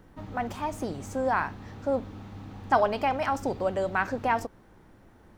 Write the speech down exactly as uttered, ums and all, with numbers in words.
มันแค่สีเสื้อคือแต่วันนี้แกไม่เอาสูตรตัวเดิมมาคือแก